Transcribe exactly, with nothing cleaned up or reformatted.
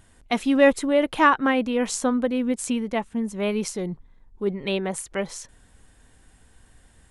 If you were to wear a cap, my dear, somebody would see the difference very soon, wouldn't they, Miss Spruce?